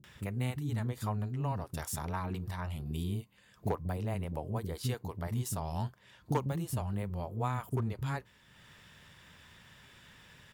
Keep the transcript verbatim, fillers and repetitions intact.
กันแน่ที่ทำให้เขานั้นรอดออกจากศาลาริมทางแห่งนี้กฎใบแรกเนี่ยบอกว่าอย่าเชื่อกฎใบที่สองกฎใบที่สองเนี่ยบอกว่าคุณเนี่ยพลาด